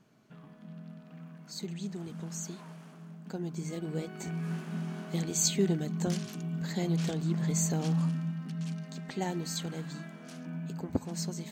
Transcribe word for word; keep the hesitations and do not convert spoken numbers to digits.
Celui dont les pensées, comme des alouettes, vers les cieux le matin prennent un libre essor, qui plane sur la vie et comprend sans effort